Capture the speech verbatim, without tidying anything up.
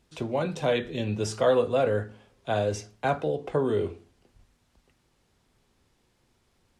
to one type in The Scarlet Letter as Apple Peru.